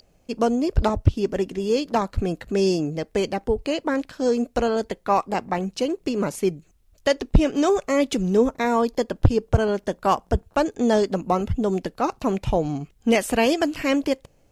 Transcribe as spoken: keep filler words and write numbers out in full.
ពីបុណ្យនេះផ្ដល់ភាពរីករាយដល់ក្មេងៗនៅពេលដែលពួកគេបានឃើញព្រិលទឹកកកដែលបាញ់ចេញពីម៉ាស៊ីនទិដ្ឋភាពនោះអាចជំនួសឲ្យទិដ្ឋភាពព្រិលទឹកកកពិតៗនៅតំបន់ភ្នំទឹកកកធំៗអ្នកស្រីបន្ថែមទៀត